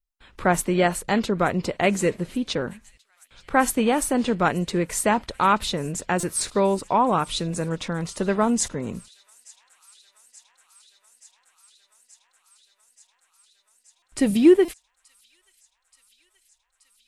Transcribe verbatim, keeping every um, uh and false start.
Press the Yes Enter button to exit the feature. Press the Yes Enter button to accept options as it scrolls all options and returns to the Run screen. To view the